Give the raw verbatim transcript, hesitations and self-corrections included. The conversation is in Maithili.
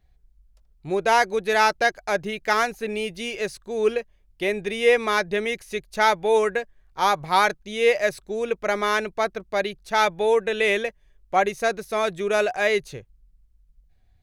मुदा गुजरातक अधिकांश निजी स्कूल केन्द्रीय माध्यमिक शिक्षा बोर्ड आ भारतीय स्कूल प्रमाणपत्र परीक्षा बोर्ड लेल परिषदसँ जुड़ल अछि।